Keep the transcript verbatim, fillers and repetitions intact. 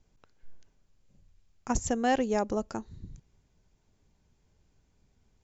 асмр яблоко